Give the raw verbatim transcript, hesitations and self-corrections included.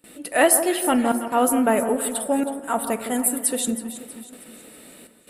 liegt östlich von Nordhausen bei Uftrungen auf der Grenze zwischen